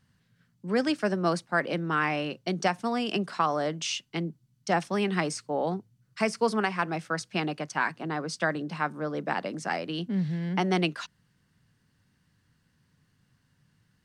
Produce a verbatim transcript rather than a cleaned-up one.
really for the most part in my, and definitely in college and definitely in high school. High school is when I had my first panic attack and I was starting to have really bad anxiety. Mm-hmm. And then in college,